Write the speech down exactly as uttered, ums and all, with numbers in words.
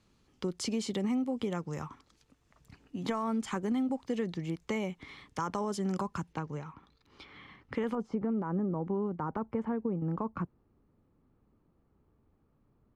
놓치기 싫은 행복이라고요. 이런 작은 행복들을 누릴 때 나다워지는 것 같다고요. 그래서 지금 나는 너무 나답게 살고 있는 것 같다.